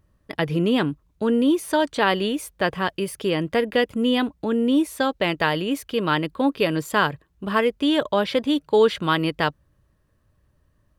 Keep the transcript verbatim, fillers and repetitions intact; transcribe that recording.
अधिनियम उन्नीस सौ चालीस तथा इसके अंतर्गत नियम उन्नीस सौ पैंतालीस के मानकों के अनुसार भारतीय औषधि कोष मान्यता